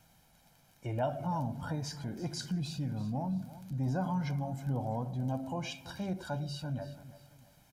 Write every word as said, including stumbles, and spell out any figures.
Elle apprend presque exclusivement des arrangements floraux d'une approche très traditionnelle.